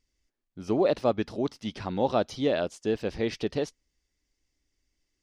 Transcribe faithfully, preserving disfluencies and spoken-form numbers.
So etwa bedroht die Camorra Tierärzte verfälschte Tests